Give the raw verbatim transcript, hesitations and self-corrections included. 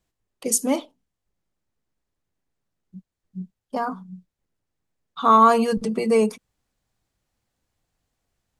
किसमें? क्या? हाँ, युद्ध भी देख।